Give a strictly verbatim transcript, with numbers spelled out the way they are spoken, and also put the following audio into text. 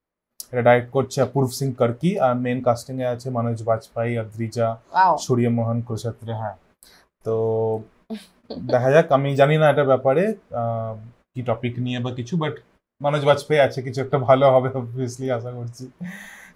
এটা ডাইরেক্ট করছে অপূর্ব সিং কার্কি আর main casting এ আছে মনোজ বাজপেয়ী অদ্রিজা সূর্যমোহন কুলশাত্রে। হ্যাঁ, তো দেখা যাক, আমি জানি না এটা ব্যাপারে কি টপিক নিয়ে বা কিছু, বাট মনোজ বাজপেয়ী আছে, কিছু একটা ভালো হবে অবভিয়াসলি আশা করছি।